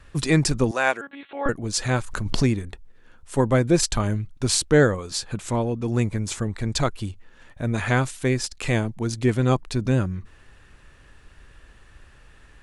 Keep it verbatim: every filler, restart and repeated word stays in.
moved into the ladder before it was half completed, for by this time the Sparrows had followed the Lincolns from Kentucky, and the half-faced camp was given up to them.